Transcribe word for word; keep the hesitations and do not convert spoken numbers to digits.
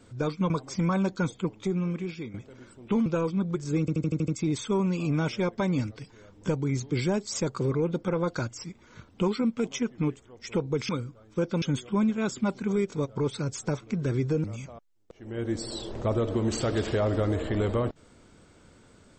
должно в максимально конструктивном режиме. Тут должны быть заинтересованы и наши оппоненты, дабы избежать всякого рода провокаций. Должен подчеркнуть, что большинство в этом большинство не рассматривает вопрос отставки Давида Нани.